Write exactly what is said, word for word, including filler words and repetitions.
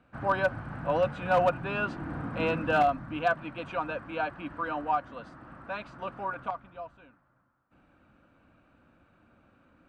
for you. I'll let you know what it is, and um, be happy to get you on that V I P pre-owned watch list. Thanks. Look forward to talking to y'all soon.